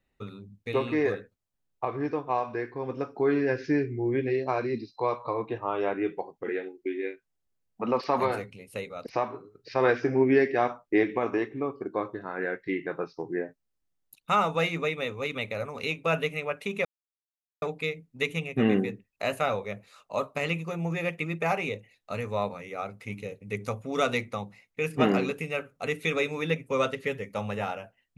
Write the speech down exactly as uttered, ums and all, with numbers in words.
क्योंकि बिल्कुल। अभी तो आप देखो, मतलब कोई ऐसी मूवी नहीं आ रही है जिसको आप कहो कि हाँ यार ये बहुत बढ़िया मूवी है। मतलब सब एग्जैक्टली exactly, सही बात। सब सब ऐसी मूवी है कि आप एक बार देख लो फिर कहो कि हाँ यार ठीक है बस हो गया। हाँ, वही वही मैं वही मैं कह रहा हूँ, एक बार देखने के बाद ठीक है, ओके, देखेंगे कभी हम्म। फिर, ऐसा हो गया। और पहले की कोई मूवी अगर टीवी पे आ रही है, अरे वाह भाई यार ठीक है, देखता हूँ, पूरा देखता हूँ, फिर उसके बाद हम्म। अगले तीन हजार, अरे फिर वही मूवी लगी, कोई बात नहीं, फिर देखता हूँ, मजा आ रहा है।